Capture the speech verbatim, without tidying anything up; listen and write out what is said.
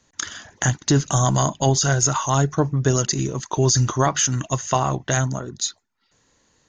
ActiveArmor also has a high probability of causing corruption of file downloads.